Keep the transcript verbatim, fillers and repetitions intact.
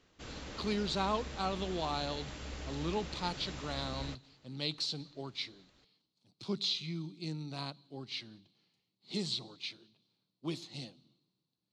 clears out out of the wild a little patch of ground and makes an orchard and puts you in that orchard, his orchard, with him.